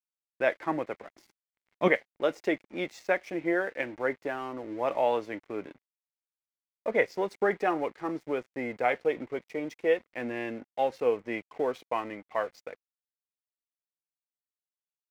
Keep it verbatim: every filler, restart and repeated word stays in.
that come with a press. Okay, let's take each section here and break down what all is included. Okay, so let's break down what comes with the die plate and quick change kit, and then also the corresponding parts that